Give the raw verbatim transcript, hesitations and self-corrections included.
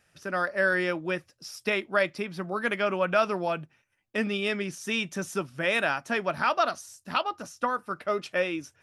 in our area with state-ranked teams, and we're going to go to another one in the M E C to Savannah. I tell you what, how about a how about the start for Coach Hayes